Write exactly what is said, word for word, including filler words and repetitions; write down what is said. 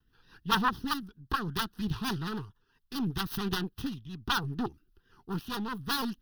Jag har själv badat vid hallarna ända sedan en tidig barndom och känner väl